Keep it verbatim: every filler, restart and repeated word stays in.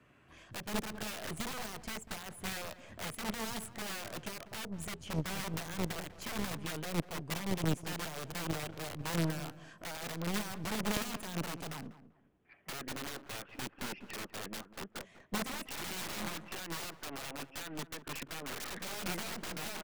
pentru că zilele acestea se, se recunoască chiar optzeci și doi de ani de la cel mai violent pogrom din istoria evreilor din România. Bună dimineața, Andrei Tevan! Bună dimineața și ție și celor care ne ascultă! Mulțumesc! La mulți ani, iartă-mă, la mulți ani, pentru și pe